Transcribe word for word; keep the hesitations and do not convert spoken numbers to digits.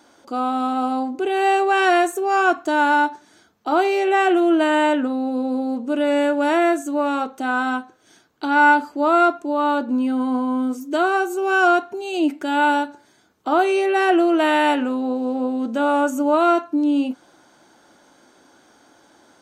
Bryłę złota, oj lelu lelu, bryłę złota, a chłop odniósł do złotnika, oj lelu lelu, do złotnika.